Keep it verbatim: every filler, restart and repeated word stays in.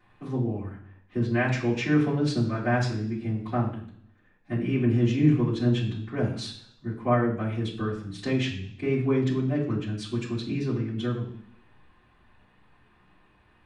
of the war, his natural cheerfulness and vivacity became clouded, and even his usual attention to dress, required by his birth and station, gave way to a negligence which was easily observable.